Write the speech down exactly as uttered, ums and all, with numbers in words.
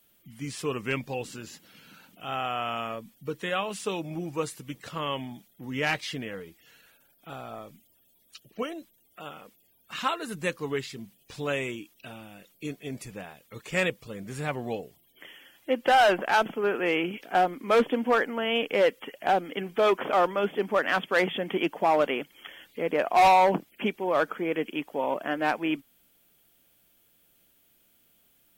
these sort of impulses, uh, but they also move us to become reactionary. Uh, when, uh, how does the Declaration play uh, in, into that, or can it play? Does it have a role? It does, absolutely. Um, most importantly, it um, invokes our most important aspiration to equality. The idea that all people are created equal, and that we